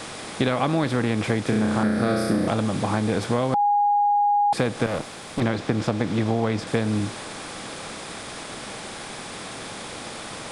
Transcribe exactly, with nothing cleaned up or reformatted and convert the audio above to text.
you know, I'm always really intrigued in the kind of personal element behind it as well. You said that, you know, it's been something you've always been